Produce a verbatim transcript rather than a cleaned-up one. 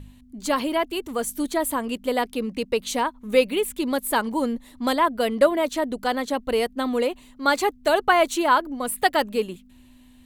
जाहिरातीत वस्तूच्या सांगितलेल्या किंमतीपेक्षा वेगळीच किंमत सांगून मला गंडवण्याच्या दुकानाच्या प्रयत्नामुळे माझ्या तळपायाची आग मस्तकात गेली.